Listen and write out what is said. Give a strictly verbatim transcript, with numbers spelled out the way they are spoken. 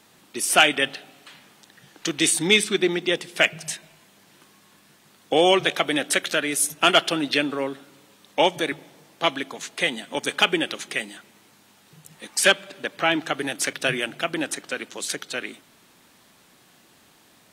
decided to dismiss with immediate effect all the Cabinet Secretaries and Attorney General of the Republic of Kenya, of the Cabinet of Kenya, except the Prime Cabinet Secretary and Cabinet Secretary for Secretary